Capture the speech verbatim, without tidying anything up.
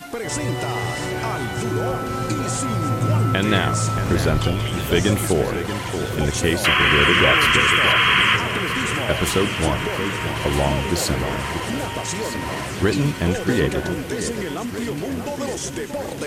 Presenta al duro y sin guantes. And now, presenting Fig and Four in the case of the Greater Gatsby. Episode one, A Long December. Written and created